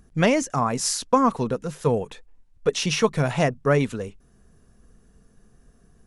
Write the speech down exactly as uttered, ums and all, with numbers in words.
Maya's eyes sparkled at the thought, but she shook her head bravely.